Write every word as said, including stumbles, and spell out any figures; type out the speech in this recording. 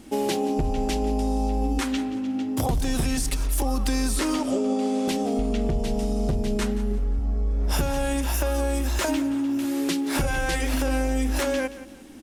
Prends tes risques, faut des euros. Hey, hey, hey.